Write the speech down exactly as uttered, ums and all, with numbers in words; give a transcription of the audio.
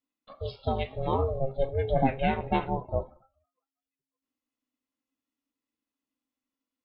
Historiquement, le début de la guerre Maroko.